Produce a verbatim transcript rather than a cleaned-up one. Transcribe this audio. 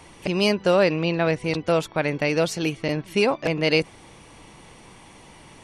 En mil novecientos cuarenta y dos se licenció en Derecho